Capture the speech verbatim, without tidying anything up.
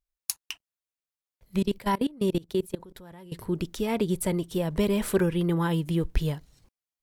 Thirikari nĩ ĩrĩkĩtie gũtwara gĩkundi kĩa arigitani kĩa mbere bũrũri-inĩ wa Ethiopia.